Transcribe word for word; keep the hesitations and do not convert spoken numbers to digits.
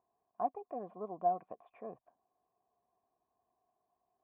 I think there is little doubt of its truth.